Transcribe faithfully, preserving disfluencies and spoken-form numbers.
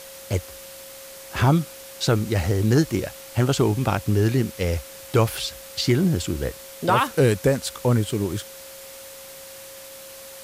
at ham, som jeg havde med der, han var så åbenbart medlem af D O F's sjældenhedsudvalg. Nå. Øh, Dansk Ornitologisk